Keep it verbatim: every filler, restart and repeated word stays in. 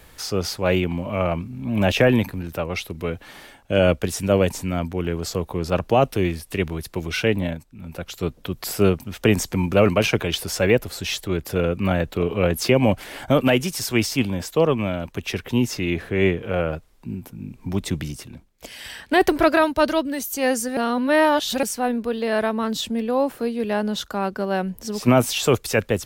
со своим э, начальником для того, чтобы э, претендовать на более высокую зарплату и требовать повышения. Так что тут, в принципе, довольно большое количество советов существует э, на эту э, тему. Но найдите свои сильные стороны, подчеркните их и э, будьте убедительны. На этом программу «Подробности» завершаем. С вами были Роман Шмелев и Юлиана Шкагала. Звук... семнадцать часов пятьдесят пять